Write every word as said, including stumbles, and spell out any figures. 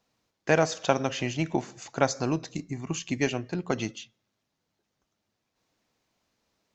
Teraz w czarnoksiężników, w krasnoludki i wróżki wierzą tylko dzieci.